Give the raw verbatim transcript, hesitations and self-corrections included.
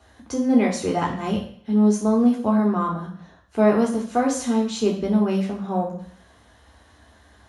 in the nursery that night and was lonely for her mamma, for it was the first time she had been away from home.